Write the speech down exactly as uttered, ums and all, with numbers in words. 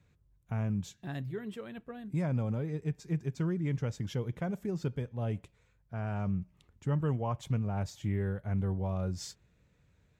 And and you're enjoying it, Brian? Yeah, no, no, it, it's it, it's a really interesting show. It kind of feels a bit like, um, do you remember in Watchmen last year, and there was